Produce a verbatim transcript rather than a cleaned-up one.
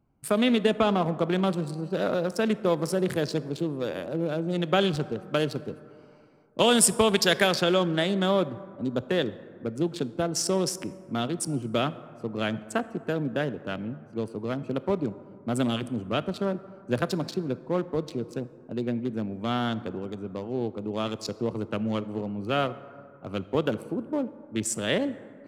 לפעמים מדי פעם אנחנו מקבלים משהו שעושה לי טוב, עושה לי חשק, ושוב, אז הנה, בא לי לשתף, בא לי לשתף. אורן יוסיפוביץ' יקר שלום, נעים מאוד, אני בתל, בת זוג של טל סורסקי, מעריץ מושבע, סוגריים, קצת יותר מדי לטעמי, סגור סוגריים של הפודיום. מה זה מעריץ מושבע, אתה שואל? זה אחד שמקשיב לכל פוד שיוצא. הליגה האנגלית זה מובן, כדורגל זה ברור, כדור הארץ שטוח זה תמוה על גבור המוזר, אבל פוד על פוטבול? בישראל?